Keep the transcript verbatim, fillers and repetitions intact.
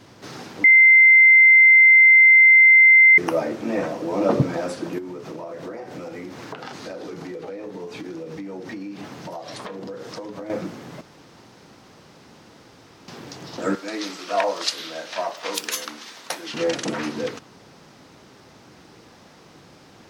Right now, one of them has to do with a lot of grant money that would be available through the B O P box program. There are millions of dollars in that top program, the grant money that